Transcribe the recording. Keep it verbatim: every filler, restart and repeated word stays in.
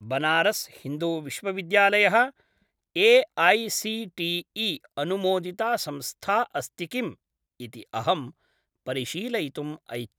बनारस् हिन्दू विश्वविद्यालयः ए.ऐ.सी.टी.ई. अनुमोदिता संस्था अस्ति किम् इति अहं परिशीलयितुम् ऐच्छे।